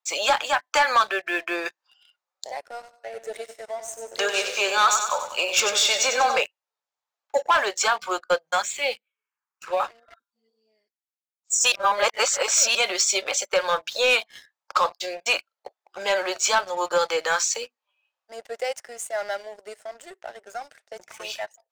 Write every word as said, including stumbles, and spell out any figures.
Il y a, y a tellement de... de, de D'accord, de références. De références. Et je me suis dit, non, mais pourquoi le diable vous regarde danser? Tu vois? Si s'il y a de s'aimer, c'est tellement bien quand tu me dis, même le diable nous regardait danser. Mais peut-être que c'est un amour défendu, par exemple. Peut-être que oui. C'est une personne